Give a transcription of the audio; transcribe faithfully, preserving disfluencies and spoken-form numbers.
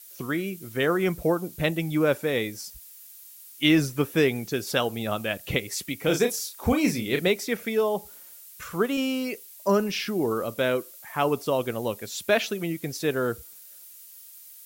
three very important pending U F As is the thing to sell me on that case, because it's queasy. It makes you feel pretty unsure about how it's all going to look, especially when you consider